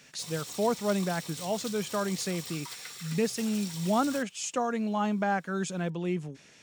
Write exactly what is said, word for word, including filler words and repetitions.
Their fourth running back, who's also their starting safety, missing one of their starting linebackers, and I believe